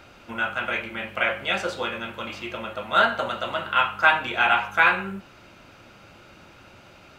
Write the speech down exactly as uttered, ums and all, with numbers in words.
Gunakan regimen prepnya sesuai dengan kondisi teman-teman. Teman-teman akan diarahkan